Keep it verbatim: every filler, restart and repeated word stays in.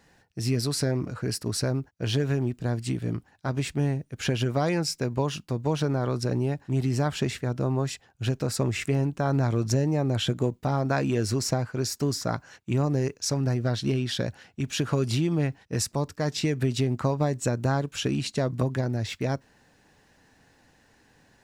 z Jezusem Chrystusem, żywym i prawdziwym. Abyśmy przeżywając te Boże, to Boże Narodzenie mieli zawsze świadomość, że to są święta narodzenia naszego Pana Jezusa Chrystusa i one są najważniejsze. I przychodzimy spotkać się, by dziękować za dar przyjścia Boga na świat.